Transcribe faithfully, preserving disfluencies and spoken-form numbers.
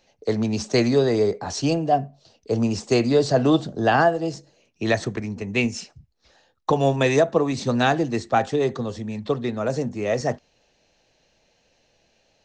el Ministerio de Hacienda, el Ministerio de Salud, la ADRES y la Superintendencia. Como medida provisional, el despacho de conocimiento ordenó a las entidades